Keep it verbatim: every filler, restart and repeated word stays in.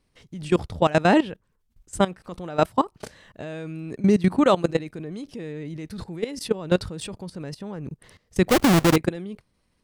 il dure trois lavages, cinq quand on lave à froid. Euh, mais du coup, leur modèle économique, euh, il est tout trouvé sur notre surconsommation à nous. C'est quoi ton modèle économique ?